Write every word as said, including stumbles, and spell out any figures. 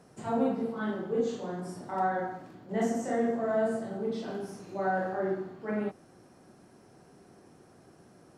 How we define which ones are necessary for us and which ones are, are bringing